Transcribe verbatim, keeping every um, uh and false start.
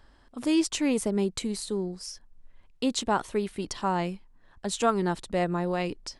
Of these trees I made two stools, each about three feet high, and strong enough to bear my weight.